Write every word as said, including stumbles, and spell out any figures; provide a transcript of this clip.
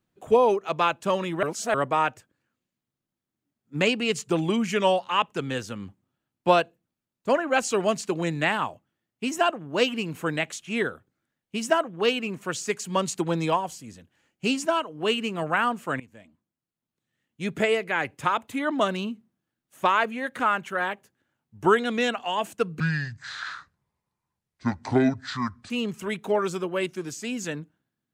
quote about Tony Ressler about maybe it's delusional optimism, but Tony Ressler wants to win now. He's not waiting for next year. He's not waiting for six months to win the offseason. He's not waiting around for anything. You pay a guy top-tier money, five-year contract, bring him in off the beach to coach your team three quarters of the way through the season.